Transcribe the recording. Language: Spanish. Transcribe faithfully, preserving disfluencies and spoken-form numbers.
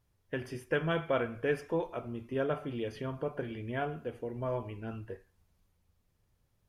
El sistema de parentesco admitía la filiación patrilineal de forma dominante.